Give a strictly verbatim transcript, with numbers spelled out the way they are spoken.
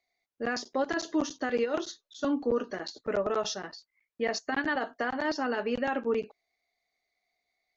Les potes posteriors són curtes però grosses i estan adaptades a la vida arborícola.